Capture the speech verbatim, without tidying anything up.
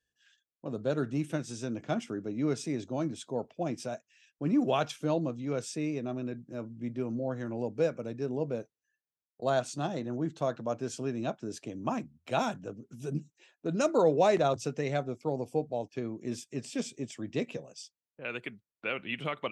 one of the better defenses in the country, but U S C is going to score points. I, when you watch film of U S C, and I'm going to be doing more here in a little bit, but I did a little bit last night, and we've talked about this leading up to this game. My God, the the, the number of wideouts that they have to throw the football to is it's just it's ridiculous. Yeah, they could. That, you talk about